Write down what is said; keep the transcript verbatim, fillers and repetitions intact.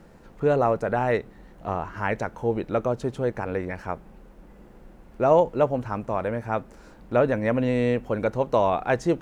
เพื่อเราจะได้หายจากโควิดแล้วก็ช่วยๆกันอะไรอย่างเงี้ยครับแล้วแล้วผมถามต่อได้ไหมครับแล้วอย่างนี้มันมีผลกระทบต่ออาชีพ